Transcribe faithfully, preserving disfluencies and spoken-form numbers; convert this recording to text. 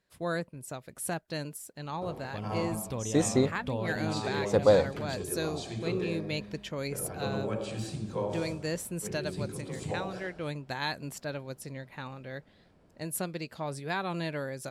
worth and self-acceptance and all of that wow. is sí, sí. having your own back no matter what. So when you make the choice of doing this instead of what's in your calendar, doing that instead of what's in your calendar, and somebody calls you out on it or is